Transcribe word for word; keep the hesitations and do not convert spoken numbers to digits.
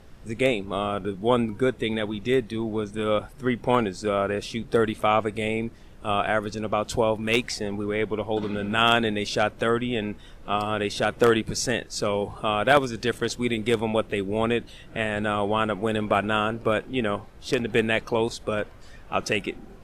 the game. Uh, the one good thing that we did do was the three-pointers. Uh, they shoot thirty-five a game, uh, averaging about twelve makes, and we were able to hold them to nine, and they shot thirty, and uh, they shot thirty percent. So uh, that was the difference. We didn't give them what they wanted and uh, wound up winning by nine. But, you know, shouldn't have been that close, but I'll take it.